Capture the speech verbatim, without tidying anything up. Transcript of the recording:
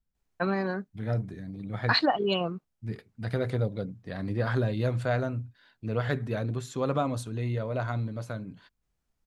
أمانة. بجد يعني الواحد. أحلى أيام. دي- ده كده كده بجد يعني دي احلى ايام فعلا. ان الواحد يعني بص ولا بقى مسؤوليه ولا هم مثلا.